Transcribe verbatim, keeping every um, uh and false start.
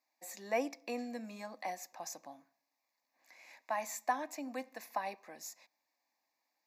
as late in the meal as possible. By starting with the fibrous,